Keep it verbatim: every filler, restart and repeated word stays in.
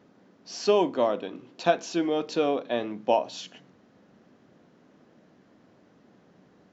Seoul Garden, Tatsumoto and Bosch